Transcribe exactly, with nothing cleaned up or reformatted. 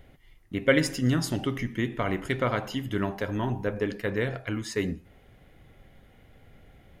Les Palestiniens sont occupés par les préparatifs de l'enterrement d'Abdelkader al-Husseini.